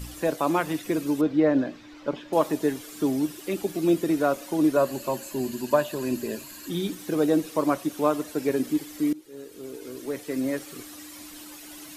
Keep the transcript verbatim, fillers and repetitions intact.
serve à margem esquerda do Guadiana a resposta em termos de saúde, em complementaridade com a Unidade Local de Saúde do Baixo Alentejo e trabalhando de forma articulada para garantir que uh, uh, o S N S